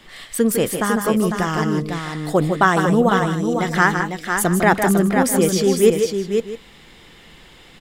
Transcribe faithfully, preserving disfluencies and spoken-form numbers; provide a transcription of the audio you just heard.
ซึ่งเศษซากก็มีการขนไปเมื่อวานนี้นะคะสำหรับจำนวนผู้เสียชีวิต